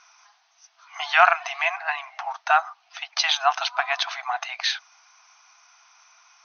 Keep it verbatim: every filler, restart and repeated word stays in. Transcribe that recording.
Millor rendiment en importar fitxers d'altres paquets ofimàtics.